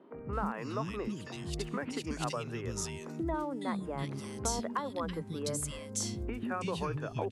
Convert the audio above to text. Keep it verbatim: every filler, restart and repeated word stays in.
Nein, noch Nein, nicht. Noch nicht. Ich möchte ich ihn möchte aber ihn sehen. sehen. No, not yet, but I want to see it. Ich habe heute auch